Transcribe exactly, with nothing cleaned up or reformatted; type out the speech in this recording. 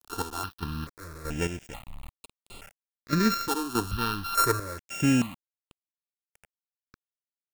collecting uh, later. And these songs are very similar to